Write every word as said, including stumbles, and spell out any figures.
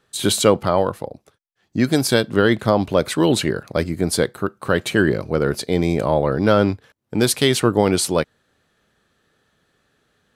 It's just so powerful. You can set very complex rules here, like you can set cr criteria, whether it's any, all, or none. In this case, we're going to select